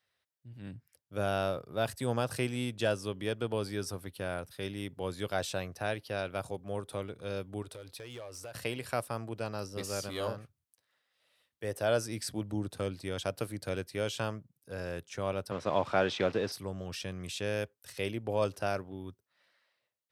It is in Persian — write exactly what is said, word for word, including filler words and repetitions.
و وقتی اومد خیلی جذابیت به بازی اضافه کرد، خیلی بازی رو قشنگتر کرد و خب مورتال بورتالتی یازده خیلی خفن بودن از نظر بسیار. من بهتر از ایکس بود بورتالتیاش، حتی فیتالتیاش هم چه حالت مثلا آخرش یاد اسلو موشن میشه خیلی بالتر بود.